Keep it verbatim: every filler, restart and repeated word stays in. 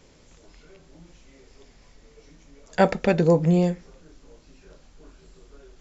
а поподробнее